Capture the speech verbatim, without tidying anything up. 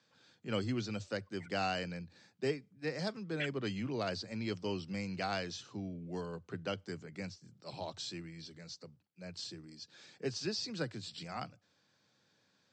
you know, he was an effective guy. And then they, they haven't been able to utilize any of those main guys who were productive against the Hawks series, against the Nets series. It's this seems like it's Giannis.